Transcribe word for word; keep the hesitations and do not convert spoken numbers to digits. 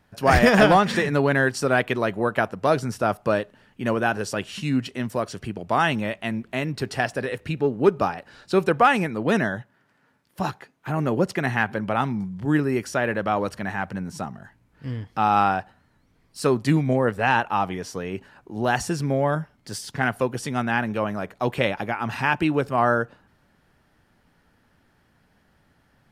That's why I, I launched it in the winter so that I could like work out the bugs and stuff. But, you know, without this like huge influx of people buying it and, and to test it if people would buy it. So if they're buying it in the winter, fuck, I don't know what's going to happen, but I'm really excited about what's going to happen in the summer. Mm. Uh, so do more of that, obviously. Less is more, just kind of focusing on that and going like, okay, I got, I'm happy with our